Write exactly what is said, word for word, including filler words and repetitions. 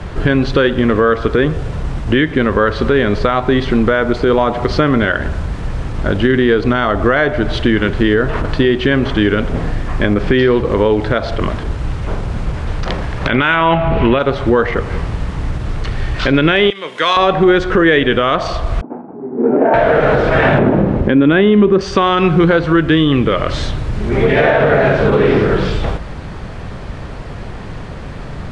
Penn State University, Duke University, and Southeastern Baptist Theological Seminary. Uh, Judy is now a graduate student here, a T H M student, in the field of Old Testament. And now let us worship. In the name of God who has created us, in the name of the Son who has redeemed us, we gather as believers.